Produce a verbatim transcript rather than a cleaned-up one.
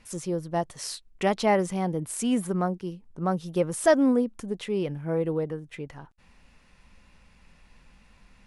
As he was about to stretch out his hand and seize the monkey, the monkey gave a sudden leap to the tree and hurried away to the treetop.